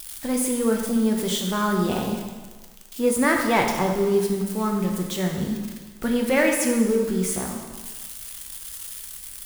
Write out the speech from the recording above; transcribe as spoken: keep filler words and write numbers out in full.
But I see you are thinking of the Chevalier. He is not yet, I believe, informed of the journey, but he very soon will be so.